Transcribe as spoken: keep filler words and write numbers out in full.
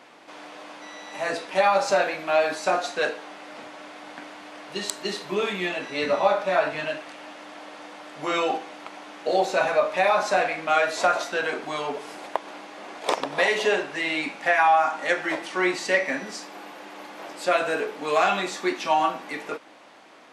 has power saving modes such that this, this blue unit here, the high power unit, will also have a power saving mode such that it will measure the power every three seconds so that it will only switch on if the